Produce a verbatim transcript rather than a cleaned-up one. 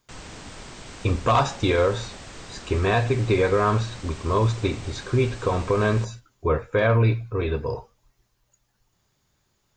In past years, schematic diagrams with mostly discrete components were fairly readable.